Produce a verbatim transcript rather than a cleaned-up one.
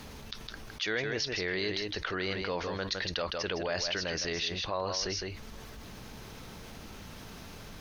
During this period, the Korean government conducted a westernization policy.